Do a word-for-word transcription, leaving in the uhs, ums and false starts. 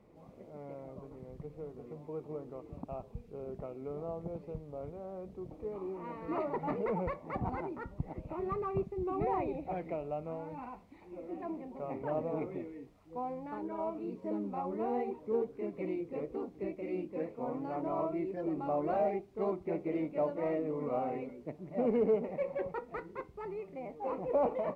그래서 좀 보고 보니까 아, 갈라나오면서 말해 두께리. 갈라나오면서 뭐야? 아, 갈라나오. 갈라나오면서 뭐래? 두께리, 두께리, 갈라나오면서 뭐래? 두께리, 두께리. Salite.